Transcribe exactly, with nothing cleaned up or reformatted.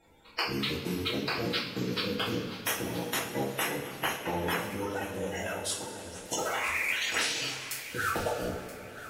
You like that house?